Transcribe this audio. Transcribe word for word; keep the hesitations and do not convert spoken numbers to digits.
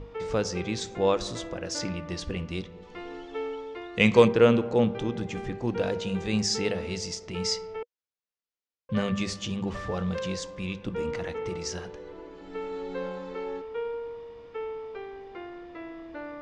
e fazer esforços para se lhe desprender, encontrando contudo dificuldade em vencer a resistência. Não distingo forma de espírito bem caracterizada.